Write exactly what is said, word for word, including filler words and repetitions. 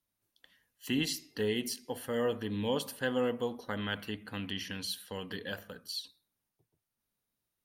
These dates offer the most favorable climatic conditions for the athletes.